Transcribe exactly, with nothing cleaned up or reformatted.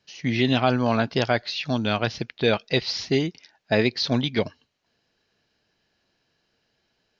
suit généralement l'interaction d'un récepteur Fc avec son ligand.